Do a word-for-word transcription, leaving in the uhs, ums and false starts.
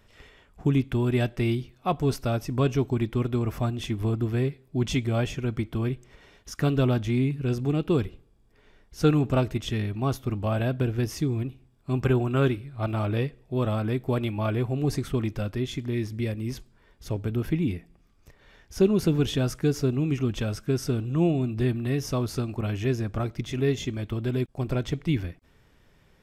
Hulitori, atei, apostați, bagiocoritori de orfani și văduve, ucigași, răpitori, scandalagii, răzbunători. Să nu practice masturbarea, perversiuni, împreunări anale, orale, cu animale, homosexualitate și lesbianism sau pedofilie. Să nu săvârșească, să nu mijlocească, să nu îndemne sau să încurajeze practicile și metodele contraceptive.